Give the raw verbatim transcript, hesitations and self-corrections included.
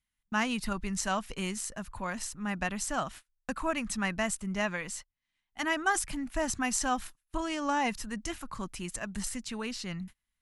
My utopian self is, of course, my better self, according to my best endeavors, and I must confess myself fully alive to the difficulties of the situation.